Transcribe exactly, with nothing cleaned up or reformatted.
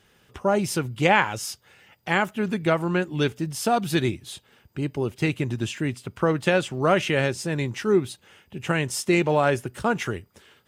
price of gas after the government lifted subsidies. People have taken to the streets to protest. Russia has sent in troops to try and stabilize the country.